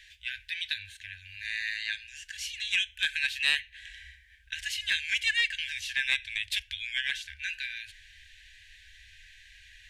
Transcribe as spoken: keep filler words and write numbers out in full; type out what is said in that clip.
ってみたんですけれどもね、いや、難しいね、色って話ね。私には向いてないかもしれないとね、ちょっと思いました。なんか、